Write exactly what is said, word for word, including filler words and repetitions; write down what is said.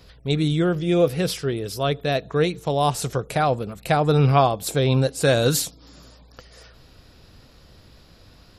Maybe your view of history is like that great philosopher Calvin, of Calvin and Hobbes fame, that says,